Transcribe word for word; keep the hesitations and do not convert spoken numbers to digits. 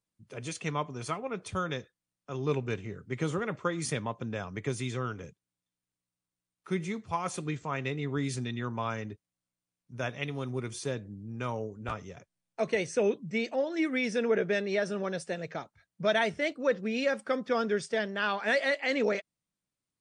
I just came up with this. I want to turn it a little bit here because we're going to praise him up and down because he's earned it. Could you possibly find any reason in your mind that anyone would have said, no, not yet? Okay, so the only reason would have been he hasn't won a Stanley Cup. But I think what we have come to understand now, anyway,